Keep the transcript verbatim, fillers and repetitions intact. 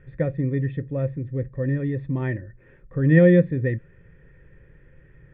discussing leadership lessons with Cornelius Minor. Cornelius is a